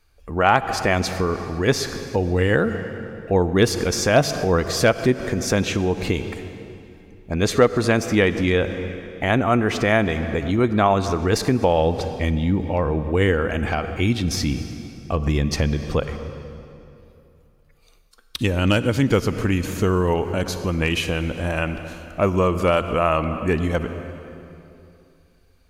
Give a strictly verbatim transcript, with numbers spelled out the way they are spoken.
R A C stands for Risk Aware or Risk Assessed or Accepted Consensual Kink. And this represents the idea and understanding that you acknowledge the risk involved and you are aware and have agency of the intended play. Yeah, and I, I think that's a pretty thorough explanation, and I love that um, that you have